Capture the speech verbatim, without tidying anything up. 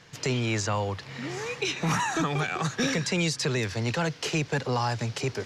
fifteen years old. Really? Well, it continues to live, and you've got to keep it alive and keep it